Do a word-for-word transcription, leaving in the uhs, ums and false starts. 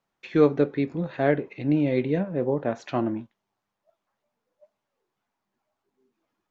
Few of the people had any idea about astronomy.